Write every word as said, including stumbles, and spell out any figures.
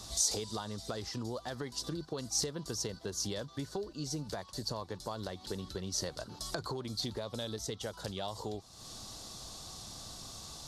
Headline inflation will average three point seven percent this year before easing back to target by late twenty twenty-seven. According to Governor Lesetja Kganyago,